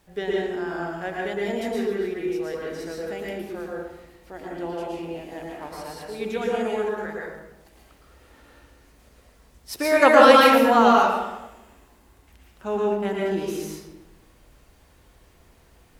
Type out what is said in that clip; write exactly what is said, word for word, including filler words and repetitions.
been uh, I've been into his readings lately, so thank you for, for indulging me in that process. Will you join me in a word of prayer? Spirit of light and love, hope and peace,